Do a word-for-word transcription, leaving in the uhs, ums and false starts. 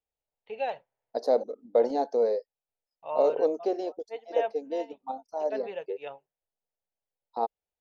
ठीक है। अच्छा, ब- बढ़िया तो है। और और उनके लिए कुछ नॉनवेज नहीं में रखेंगे, अपने जो मांसाहारी चिकन भी रख आएंगे। दिया हूँ। हाँ,